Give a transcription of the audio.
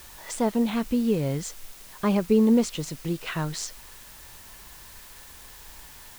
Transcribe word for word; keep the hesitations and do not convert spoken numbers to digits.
Seven happy years I have been the mistress of Bleak House.